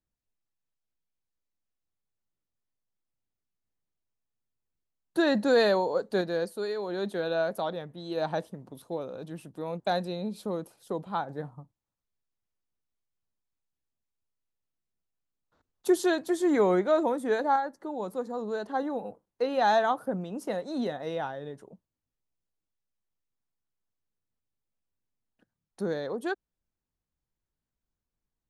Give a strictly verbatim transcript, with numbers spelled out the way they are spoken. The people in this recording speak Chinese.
对对，我对对，所以我就觉得早点毕业还挺不错的，就是不用担惊受受怕这样。就是就是有一个同学，他跟我做小组作业，他用 A I，然后很明显一眼 A I 那种。对，我觉得